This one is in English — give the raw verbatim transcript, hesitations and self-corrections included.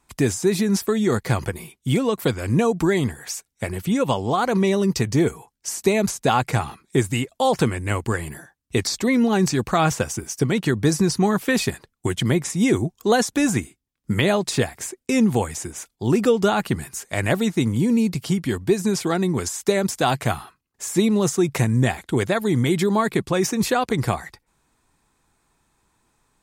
Decisions for your company. You look for the no-brainers. And if you have a lot of mailing to do, Stamps dot com is the ultimate no-brainer. It streamlines your processes to make your business more efficient, which makes you less busy. Mail checks, invoices, legal documents, and everything you need to keep your business running with Stamps dot com. Seamlessly connect with every major marketplace and shopping cart.